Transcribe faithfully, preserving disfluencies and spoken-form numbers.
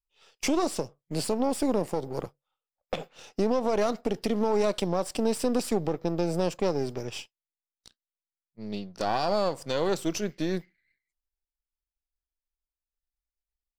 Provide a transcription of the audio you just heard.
Чуда са. Не съм много сигурен в отговора. Има вариант при три много яки мацки наистина да си объркан, да не знаеш коя да избереш. Ми да, в неговия случай ти